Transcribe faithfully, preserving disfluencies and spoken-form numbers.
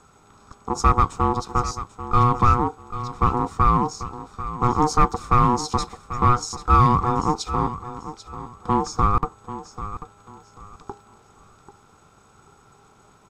Inside that phone, just press L down to put in phones. And inside the phones, just press L and install. Inside.